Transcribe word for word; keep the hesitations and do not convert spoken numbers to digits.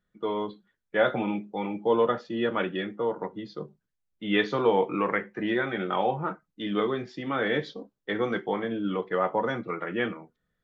queda como un, con un color así amarillento, rojizo, y eso lo, lo restriegan en la hoja y luego encima de eso es donde ponen lo que va por dentro, el relleno.